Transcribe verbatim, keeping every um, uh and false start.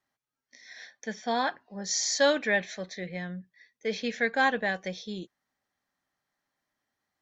The thought was so dreadful to him that he forgot about the heat.